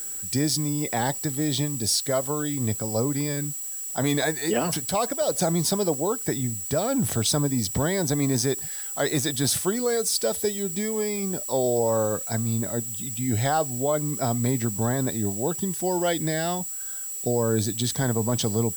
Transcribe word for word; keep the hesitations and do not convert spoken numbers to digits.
Disney, Activision, Discovery, Nickelodeon. I mean, yeah. it, talk about, I mean, some of the work that you've done for some of these brands. I mean, is it, is it just freelance stuff that you're doing? Or, I mean, are, do you have one uh, major brand that you're working for right now? Or is it just kind of a bunch of little